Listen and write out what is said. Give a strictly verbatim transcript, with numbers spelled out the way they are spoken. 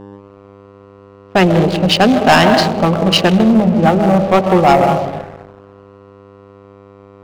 Feia seixanta anys que el creixement mundial no es reculava.